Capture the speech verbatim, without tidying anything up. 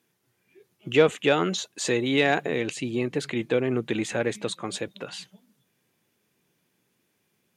Geoff Johns sería el siguiente escritor en utilizar estos conceptos.